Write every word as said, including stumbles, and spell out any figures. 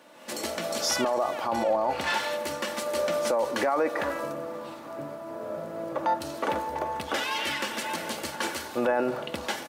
Smell that palm oil. So garlic, and then